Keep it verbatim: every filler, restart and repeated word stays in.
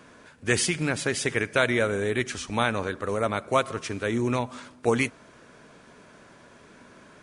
Designa a secretaria de Derechos Humanos del programa cuatrocientos ochenta y uno, Política